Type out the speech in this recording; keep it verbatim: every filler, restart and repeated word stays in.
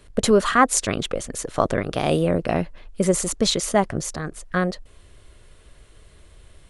but to have had strange business at Fotheringay a year ago is a suspicious circumstance, and